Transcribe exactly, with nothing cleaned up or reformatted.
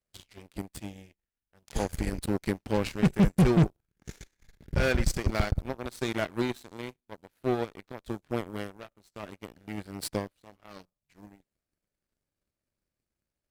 just drinking tea and coffee and talking posh rated until early stage, like, I'm not going to say like recently, but before it got to a point where rappers started getting news and stuff, somehow Drew